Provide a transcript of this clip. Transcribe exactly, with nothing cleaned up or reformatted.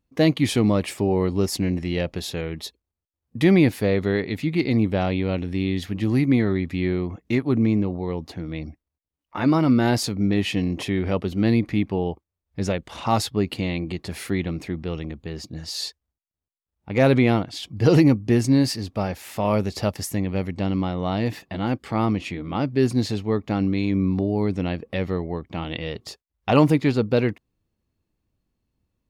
Thank you so much for listening to the episodes. Do me a favor, if you get any value out of these, would you leave me a review? It would mean the world to me. I'm on a massive mission to help as many people as I possibly can get to freedom through building a business. I gotta be honest, building a business is by far the toughest thing I've ever done in my life, and I promise you, my business has worked on me more than I've ever worked on it. I don't think there's a better